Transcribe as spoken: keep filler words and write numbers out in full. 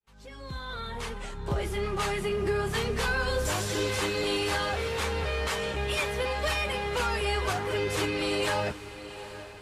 Boys and boys and girls and girls, welcome to New York. It's been waiting for you. Welcome to New York.